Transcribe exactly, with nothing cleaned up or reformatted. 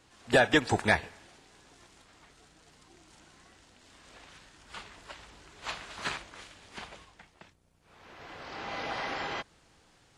và vâng phục Ngài.